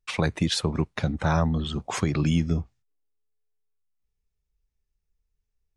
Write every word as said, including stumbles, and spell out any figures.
refletir sobre o que cantámos, o que foi lido.